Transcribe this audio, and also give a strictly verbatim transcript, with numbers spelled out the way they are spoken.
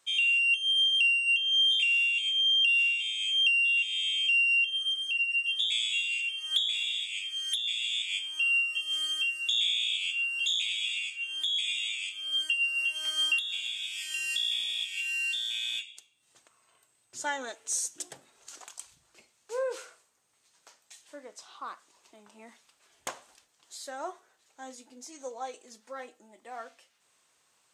Silenced. Woo! It gets hot in here. So, as you can see, the light is bright in the dark.